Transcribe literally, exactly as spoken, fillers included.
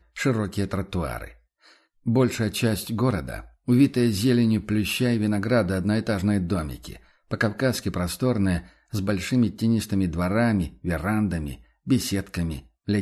широкие тротуары. Большая часть города, увитая зеленью плюща и винограда, одноэтажные домики, по-кавказски просторные, с большими тенистыми дворами, верандами, беседками,